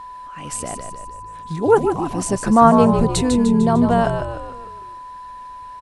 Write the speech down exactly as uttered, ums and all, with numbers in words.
I said. "You're the officer commanding platoon number..."